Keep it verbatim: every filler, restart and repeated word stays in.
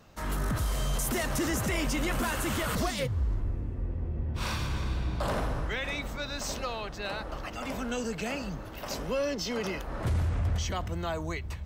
Step to the stage and you're about to get wetted. Ready for the slaughter? I don't even know the game. It's words, you idiot. Sharpen thy wit.